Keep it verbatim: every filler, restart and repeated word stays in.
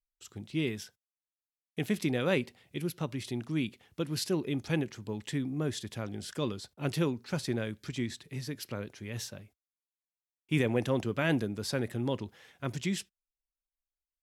subsequent years. In fifteen oh eight it was published in Greek, but was still impenetrable to most Italian scholars, until Trasino produced his explanatory essay. He then went on to abandon the Senecan model and produce